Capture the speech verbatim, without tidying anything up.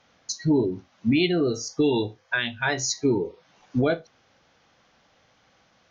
school, middle school, and high school. Web